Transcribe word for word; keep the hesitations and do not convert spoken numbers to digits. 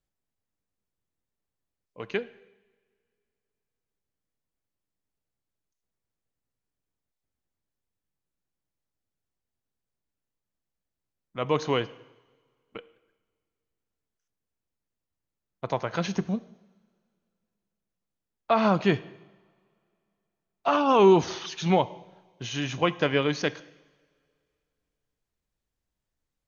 Ok? La boxe, ouais. Bah, attends, t'as craché tes poumons? Ah, ok. Ah, oh, pff, excuse-moi. Je, je croyais que t'avais réussi à... cr-